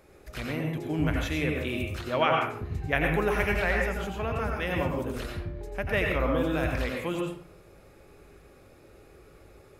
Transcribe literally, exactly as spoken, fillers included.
كمان تكون محشيه بايه؟ يا وعد، يعني كل حاجه انت عايزها في الشوكولاته هتلاقيها موجوده فيها. هتلاقي كراميل، هتلاقي فستق،